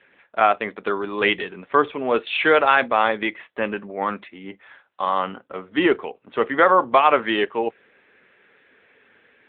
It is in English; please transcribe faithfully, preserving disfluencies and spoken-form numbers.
uh, things, but they're related. And the first one was, should I buy the extended warranty on a vehicle? And so if you've ever bought a vehicle